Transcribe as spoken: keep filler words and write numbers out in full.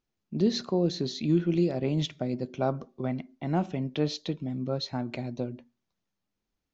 This course is usually arranged by the club when enough interested members have gathered.